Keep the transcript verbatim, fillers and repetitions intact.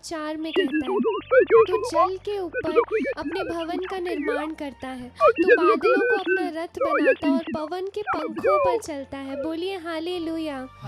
चार में कहता है, तो जल के ऊपर अपने भवन का निर्माण करता है, तो बादलों को अपना रथ बनाता और पवन के पंखों पर चलता है। बोलिए हालेलुया।